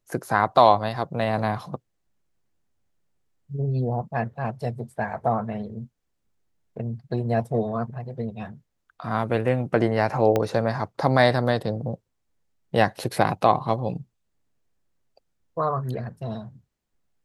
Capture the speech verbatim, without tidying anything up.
ศึกษาต่อไหมครับในอนาคตไม่มีครับอาจอาจจะศึกษาต่อในเป็นปริญญาโทครับอาจจะเป็นอย่างนั้นอ่าเป็นเรื่องปริญญาโทใช่ไหมครับทำไมทำไมถึงอยากศึกษาต่อครับผมว่าบางทีอาจจะ